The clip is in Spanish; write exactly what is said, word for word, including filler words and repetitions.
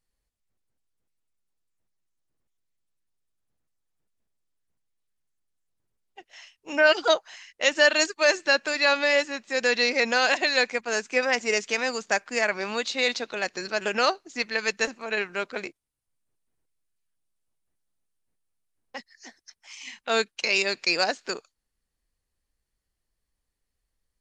No, esa respuesta tuya me decepcionó. Yo dije, no, lo que pasa es que me va a decir es que me gusta cuidarme mucho y el chocolate es malo. No, simplemente es por el brócoli. Ok, ok, vas tú.